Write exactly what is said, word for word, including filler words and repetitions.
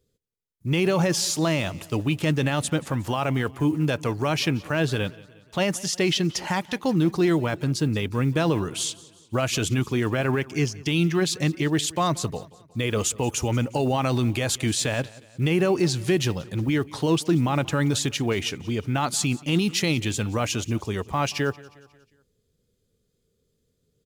NATO has slammed the weekend announcement from Vladimir Putin that the Russian president plans to station tactical nuclear weapons in neighboring Belarus. Russia's nuclear rhetoric is dangerous and irresponsible, NATO spokeswoman Oana Lungescu said. NATO is vigilant and we are closely monitoring the situation. We have not seen any changes in Russia's nuclear posture